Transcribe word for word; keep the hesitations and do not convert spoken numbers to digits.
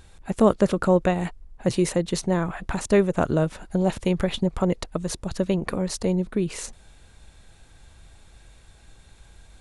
I thought little Colbert, as you said just now, had passed over that love and left the impression upon it of a spot of ink or a stain of grease.